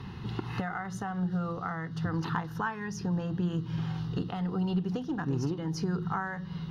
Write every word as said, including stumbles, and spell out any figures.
There are some who are termed high flyers who may be, and we need to be thinking about mm-hmm. these students who are